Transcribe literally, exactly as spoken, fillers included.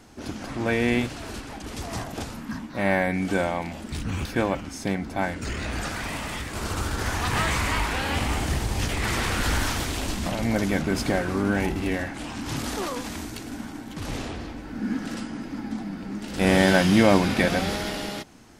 to play and um, kill at the same time. I'm gonna get this guy right here. And I knew I would get him.